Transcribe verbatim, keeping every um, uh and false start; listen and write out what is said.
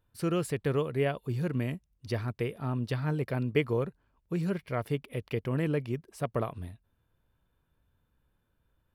ᱥᱩᱨ ᱥᱮᱴᱮᱨᱚᱜ ᱨᱮᱭᱟᱜ ᱩᱭᱦᱟᱹᱨ ᱢᱮ, ᱡᱟᱦᱟᱸᱛᱮ ᱟᱢ ᱡᱟᱦᱟᱸ ᱞᱮᱠᱟᱱ ᱵᱮᱜᱚᱨ ᱩᱭᱦᱟᱹᱨ ᱴᱨᱟᱯᱷᱤᱠ ᱮᱴᱠᱮᱴᱚᱬᱮ ᱞᱟᱹᱜᱤᱫ ᱥᱟᱯᱲᱟᱜ ᱢᱮ ᱾